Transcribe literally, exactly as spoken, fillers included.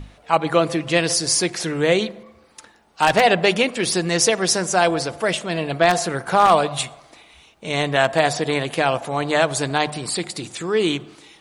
I'll be going through Genesis six through eight. I've had a big interest in this ever since I was a freshman in Ambassador College in uh, Pasadena, California. That was in nineteen sixty-three